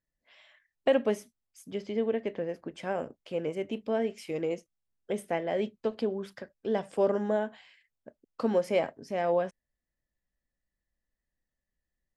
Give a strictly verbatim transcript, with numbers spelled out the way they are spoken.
Pero pues yo estoy segura que tú has escuchado que en ese tipo de adicciones está el adicto que busca la forma como sea, o sea, o